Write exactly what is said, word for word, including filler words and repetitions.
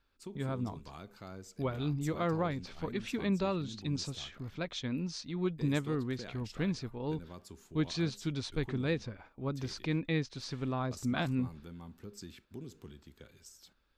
You have not. Well, you are right, for if you indulged in such reflections, you would never risk your principle, which is to the speculator what the skin is to civilized men.